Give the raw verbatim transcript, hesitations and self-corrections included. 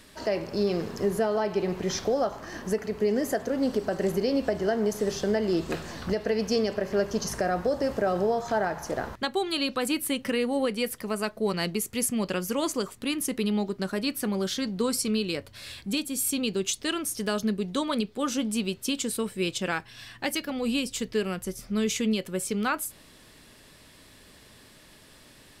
И за лагерем при школах закреплены сотрудники подразделений по делам несовершеннолетних для проведения профилактической работы правового характера. Напомнили и позиции краевого детского закона. Без присмотра взрослых в принципе не могут находиться малыши до семи лет. Дети с семи до четырнадцати должны быть дома не позже девяти часов вечера. А те, кому есть четырнадцать, но еще нет восемнадцати,